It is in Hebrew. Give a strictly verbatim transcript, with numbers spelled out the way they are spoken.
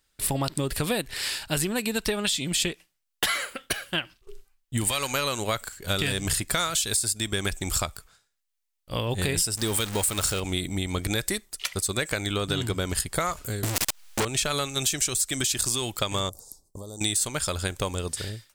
פורמט מאוד כבד. אז אם נגיד אתם אנשים ש... יובל אומר לנו רק על כן. מחיקה ש-אס אס די באמת נמחק. אוקיי. אס אס די עובד באופן אחר ממגנטית, אתה צודק, אני לא יודע לגבי מחיקה. בואו נשאל אנשים שעוסקים בשחזור כמה, אבל אני סומך עליכם, אתה אומר את זה.